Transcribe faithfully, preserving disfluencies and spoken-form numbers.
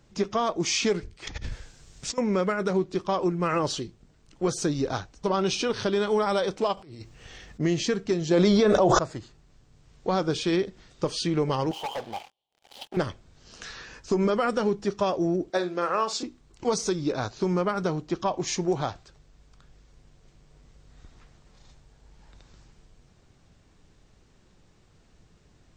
اتقاء الشرك ثم بعده اتقاء المعاصي والسيئات. طبعا الشرك خلينا نقول على إطلاقه من شرك جلي أو خفي، وهذا شيء تفصيله معروف وقد مر. نعم. ثم بعده اتقاء المعاصي والسيئات، ثم بعده اتقاء الشبهات.